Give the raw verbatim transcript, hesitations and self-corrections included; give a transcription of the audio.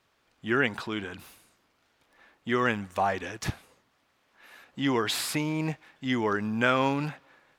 You're included. You're invited. You are seen. You are known.